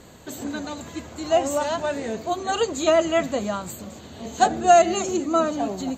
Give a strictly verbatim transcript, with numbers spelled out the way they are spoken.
alıp gittilerse onların ciğerleri de yansın. Hep böyle ihmalcilik.